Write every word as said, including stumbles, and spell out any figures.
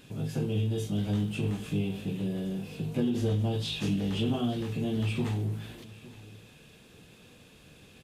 أكثر من الناس ما غادي تشوفوا في في في التلفزيون ماتش في الجمعة اللي كنا نشوفوا